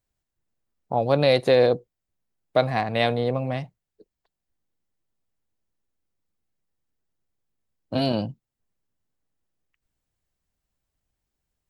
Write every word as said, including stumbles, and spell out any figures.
ของพ่อเนยเจอปัญหาแนวนี้บ้างไหมอืม